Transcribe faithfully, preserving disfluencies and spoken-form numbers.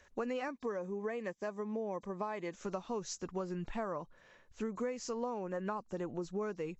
when the Emperor who reigneth evermore provided for the host that was in peril, through grace alone, and not that it was worthy,